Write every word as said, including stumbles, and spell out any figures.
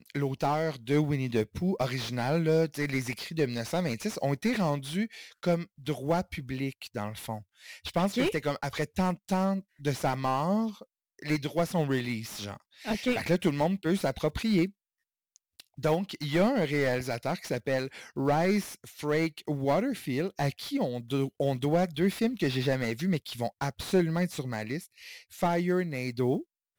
l'auteur de Winnie the Pooh original, là, les écrits de mille neuf cent vingt-six, ont été rendus comme droit public, dans le fond. Je pense okay. que c'était comme, après tant de temps de sa mort, les droits sont release, genre. Okay. Fait que là, tout le monde peut s'approprier. Donc, il y a un réalisateur qui s'appelle Rice Frake Waterfield, à qui on, do- on doit deux films que j'ai jamais vus, mais qui vont absolument être sur ma liste. Fire Nado,